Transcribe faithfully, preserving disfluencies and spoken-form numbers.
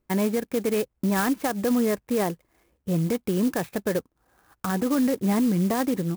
മാനേജർക്കെതിരെ ഞാൻ ശബ്ദമുയർത്തിയാൽ എന്റെ ടീം കഷ്ടപ്പെടും. അതുകൊണ്ട് ഞാൻ മിണ്ടാതിരുന്നു.